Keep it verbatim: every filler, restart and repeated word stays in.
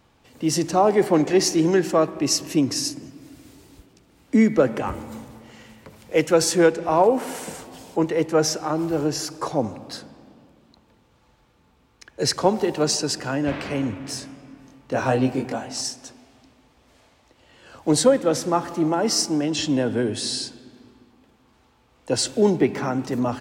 Diese Tage von Christi Himmelfahrt bis Pfingsten. Übergang. Etwas hört auf und etwas anderes kommt. Es kommt etwas, das keiner kennt, der Heilige Geist. Und so etwas macht die meisten Menschen nervös. Das Unbekannte macht